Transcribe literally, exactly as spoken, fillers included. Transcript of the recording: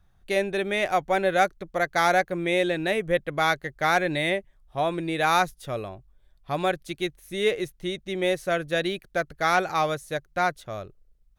केन्द्रमे अपन रक्त प्रकारक मेल नहि भेटबाक कारणेँ हम निराश छलहुँ। हमर चिकित्सीय स्थितिमे सर्जरीक तत्काल आवश्यकता छल।